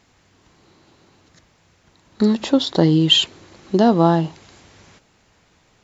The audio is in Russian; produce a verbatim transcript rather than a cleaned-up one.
ну че стоишь давай